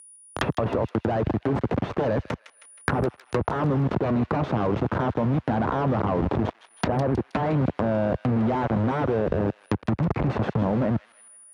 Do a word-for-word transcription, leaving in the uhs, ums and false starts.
Als je als bedrijf je business versterkt, gaat het, dat aandeel moet je dan in kas houden. Dus het gaat dan niet naar de aandeelhouders. Dus daar heb ik de pijn uh, in de jaren na de uh, kredietcrisis genomen. En